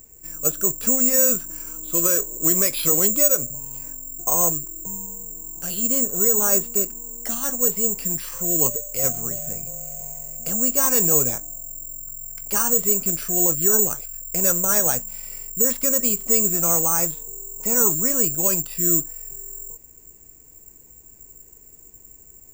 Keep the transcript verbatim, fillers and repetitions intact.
Let's go two years so that we make sure we get him. Um, but he didn't realize that God was in control of everything. And we got to know that. God is in control of your life and in my life. There's going to be things in our lives that are really going to